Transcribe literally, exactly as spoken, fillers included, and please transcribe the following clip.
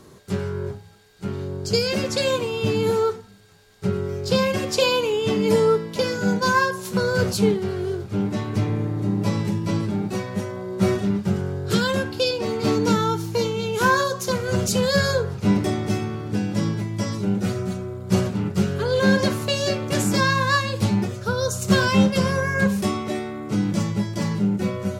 Ginny, Ginny, who, Ginny, Ginny, who killed my fortune. I'm a king and nothing I'll turn to. I love the thing desire, holds my nerve.